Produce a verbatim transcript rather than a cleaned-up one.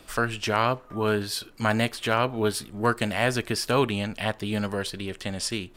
first job was, my next job was working as a custodian at the University of Tennessee.